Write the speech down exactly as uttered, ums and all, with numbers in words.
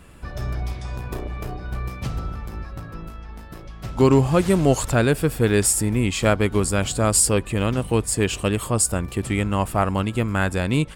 گروه‌های مختلف فلسطینی شب گذشته از ساکنان قدس اشغالی خواستند که توی نافرمانی مدنی